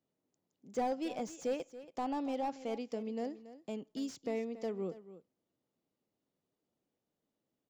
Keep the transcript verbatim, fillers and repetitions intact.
Dalvey Estate, Tanah Merah Ferry Terminal, and East Perimeter Road.